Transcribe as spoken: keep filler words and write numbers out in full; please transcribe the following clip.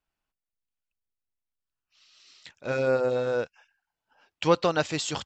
Euh, Toi, t'en as fait sur